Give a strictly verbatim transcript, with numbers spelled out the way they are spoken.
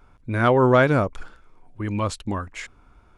Now we're right up. We must march.